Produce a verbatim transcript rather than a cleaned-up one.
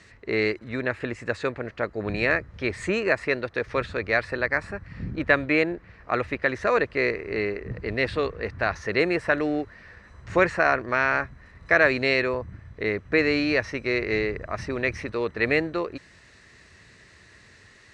eh, y una felicitación para nuestra comunidad que siga haciendo este esfuerzo de quedarse en la casa, y también a los fiscalizadores, que eh, en eso está Seremi de Salud, Fuerzas Armadas, Carabineros, eh, P D I, así que eh, ha sido un éxito tremendo.